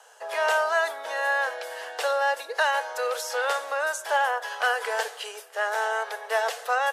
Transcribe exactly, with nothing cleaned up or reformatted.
Segalanya telah diatur semesta agar kita mendapat